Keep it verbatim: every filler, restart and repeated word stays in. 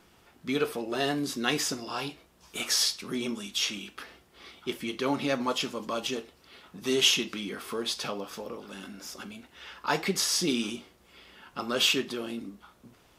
Beautiful lens, nice and light, extremely cheap. If you don't have much of a budget, this should be your first telephoto lens. I mean, I could see, unless you're doing